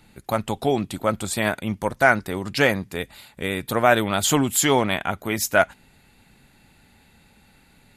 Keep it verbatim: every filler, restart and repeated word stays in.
quanto conti, quanto sia importante e urgente eh, trovare una soluzione a questa